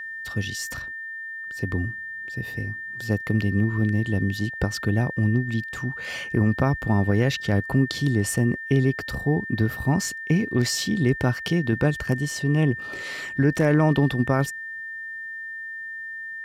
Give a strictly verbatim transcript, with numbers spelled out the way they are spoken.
registre. C'est bon, c'est fait. Vous êtes comme des nouveau-nés de la musique parce que là, on oublie tout et on part pour un voyage qui a conquis les scènes électro de France et aussi les parquets de bal traditionnels. Le talent dont on parle,